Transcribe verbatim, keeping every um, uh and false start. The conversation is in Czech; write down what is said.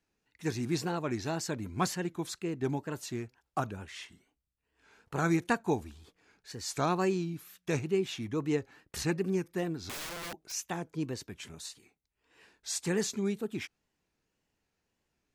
kteří vyznávali zásady masarykovské demokracie a další. Právě takoví se stávají v tehdejší době předmětem zájmu státní bezpečnosti. Stělesňují totiž